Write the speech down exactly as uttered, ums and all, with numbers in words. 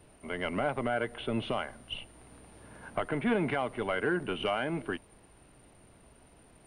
in mathematics and science. A computing calculator designed for